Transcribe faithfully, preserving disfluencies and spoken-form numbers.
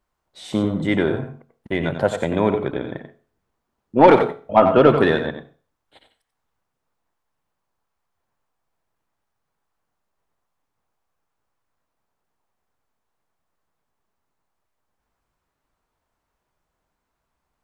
信じるっていうのは確かに能力だよね。能力、まあ努力だよね。